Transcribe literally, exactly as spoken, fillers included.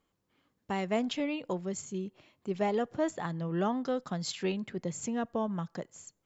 By venturing overseas, developers are no longer constrained to the Singapore markets